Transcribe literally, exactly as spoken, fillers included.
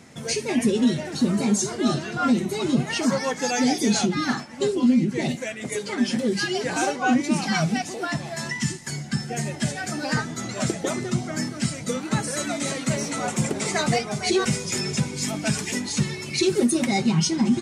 吃在嘴里，甜在心里，美在脸上。原子食票，一年一会，鸡掌十六只，鲜牛品尝。水水果界的雅诗兰黛。